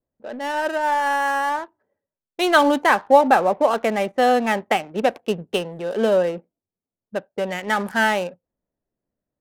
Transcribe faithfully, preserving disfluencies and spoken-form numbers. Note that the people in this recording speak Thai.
ก็น่ารัก นี่น้องรู้จักพวกแบบว่าพวก Organizer งานแต่งที่แบบเก่ง ๆ เยอะเลย แบบจะแนะนำให้